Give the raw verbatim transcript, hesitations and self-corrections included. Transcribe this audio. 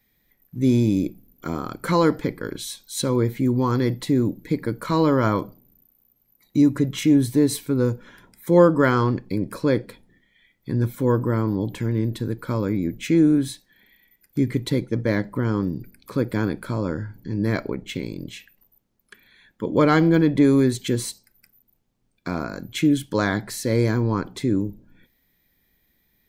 the uh, color pickers. So if you wanted to pick a color out, you could choose this for the foreground and click, and the foreground will turn into the color you choose. You could take the background, click on a color, and that would change. But what I'm going to do is just uh, choose black. Say I want to